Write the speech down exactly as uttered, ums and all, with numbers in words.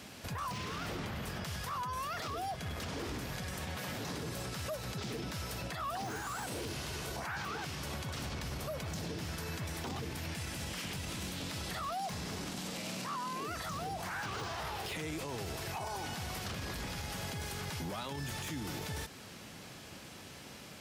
K O. Round two.